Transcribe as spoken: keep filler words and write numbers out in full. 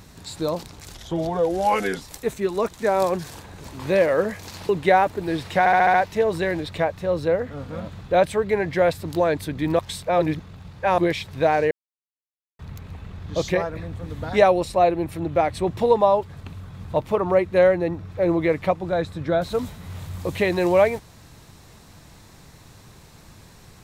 still. So what I want is, if you look down there, little gap, and there's cattails there and there's cattails there. Uh-huh. That's where we're gonna dress the blind. So do not squish that area. Just okay. Slide them in from the back? Yeah, we'll slide them in from the back. So we'll pull them out. I'll put them right there, and then and we'll get a couple guys to dress them. Okay, and then what I can